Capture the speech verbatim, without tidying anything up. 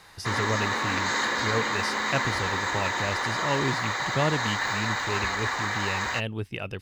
Since a running theme throughout this episode of the podcast is always you've got to be communicating with your D M and with the other